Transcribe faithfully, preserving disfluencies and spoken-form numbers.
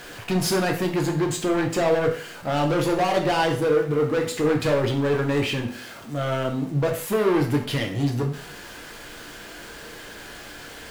Dickinson, I think, is a good storyteller. Um, there's a lot of guys that are, that are great storytellers in Raider Nation, um, but Fu is the king. He's the